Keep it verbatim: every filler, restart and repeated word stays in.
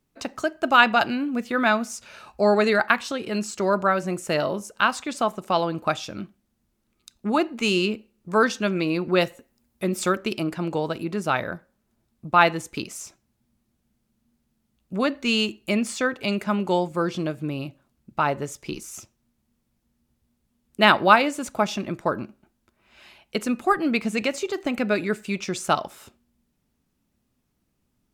to click the buy button with your mouse or whether you're actually in store browsing sales, ask yourself the following question. Would the version of me with insert the income goal that you desire buy this piece? Would the insert income goal version of me buy this piece? Now, why is this question important? It's important because it gets you to think about your future self.